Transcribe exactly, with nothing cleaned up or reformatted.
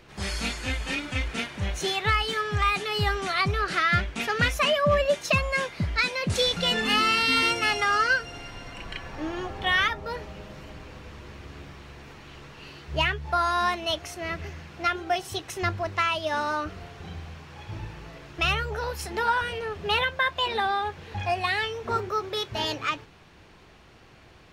Sira yung ano, yung ano ha. Sumasayo ulit siya ng ano, chicken and ano, mm, crab. Yan po, next na, number six na po tayo. Merong ghost doon. Merong papelo. Kailangan ko gubitin at